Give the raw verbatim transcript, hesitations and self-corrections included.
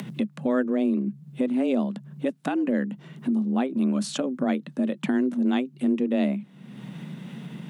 It poured rain, it hailed, it thundered, and the lightning was so bright that it turned the night into day.